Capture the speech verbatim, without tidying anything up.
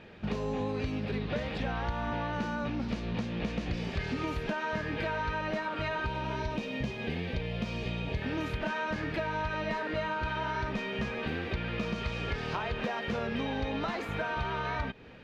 Ku intrik bejam, Mustang kalyamnya, Mustang kalyamnya, hai pleacă, nu mai sta.